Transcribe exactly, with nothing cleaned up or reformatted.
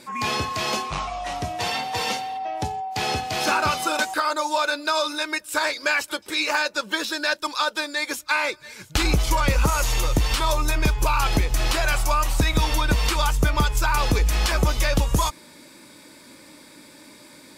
Shout out to the Colonel of the No Limit Tank. Master P had the vision that them other niggas ain't. Detroit hustler, no limit poppin'. Yeah, that's why I'm single with a few I spend my time with. Never gave a fuck.